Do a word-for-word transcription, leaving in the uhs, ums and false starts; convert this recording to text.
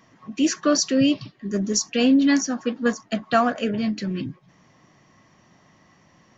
this close to it, that the strangeness of it was at all evident to me.